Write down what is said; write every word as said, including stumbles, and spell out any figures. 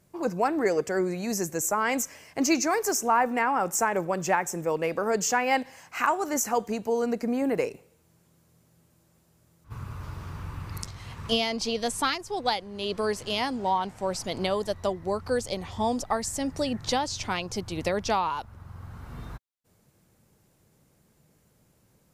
With one realtor who uses the signs, and she joins us live now outside of one Jacksonville neighborhood. Cheyenne, how will this help people in the community? Angie, the signs will let neighbors and law enforcement know that the workers in homes are simply just trying to do their job.